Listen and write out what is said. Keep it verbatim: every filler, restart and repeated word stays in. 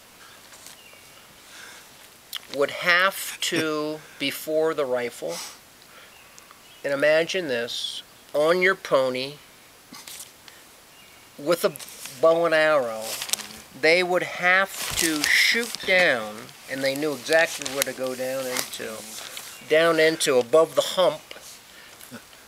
would have to be for the rifle. And imagine this, on your pony, with a bow and arrow, they would have to shoot down, and they knew exactly where to go down into, down into above the hump,